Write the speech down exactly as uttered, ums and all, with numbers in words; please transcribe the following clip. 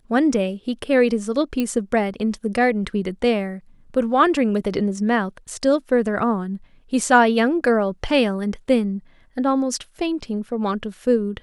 One day he carried his little piece of bread into the garden to eat it there, but wandering with it in his mouth still further on, he saw a young girl, pale and thin, and almost fainting for want of food.